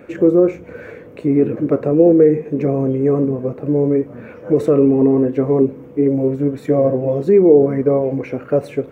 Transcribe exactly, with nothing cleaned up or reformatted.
گذاشت که به تمام جهانیان و به تمام مسلمانان جهان این موضوع بسیار واضح و واحد و مشخص شد.